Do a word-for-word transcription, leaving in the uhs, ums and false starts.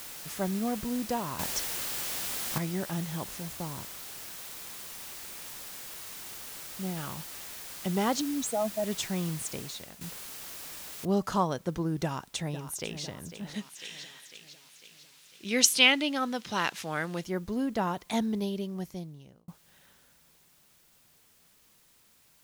from your blue dot are your unhelpful thoughts. Now, imagine yourself at a train station. We'll call it the Blue Dot train dot, station. Train station. You're standing on the platform with your blue dot emanating within you.